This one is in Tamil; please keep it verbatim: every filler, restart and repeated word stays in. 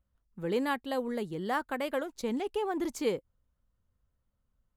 வெளிநாட்டுல உள்ள எல்லா கடைகளும் சென்னைக்கே வந்துருச்சு.